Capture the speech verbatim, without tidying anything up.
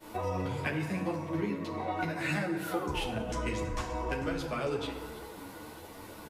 And you think, well, really, you know, how fortunate is that? And most biology